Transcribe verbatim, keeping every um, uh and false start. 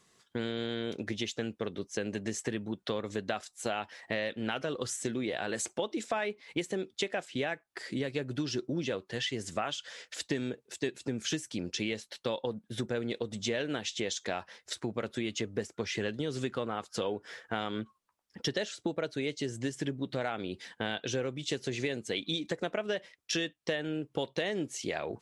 gdzieś ten producent, dystrybutor, wydawca nadal oscyluje, ale Spotify, jestem ciekaw, jak, jak, jak duży udział też jest wasz w tym, w, ty, w tym wszystkim. Czy jest to od, zupełnie oddzielna ścieżka, współpracujecie bezpośrednio z wykonawcą, um, czy też współpracujecie z dystrybutorami, że robicie coś więcej i tak naprawdę czy ten potencjał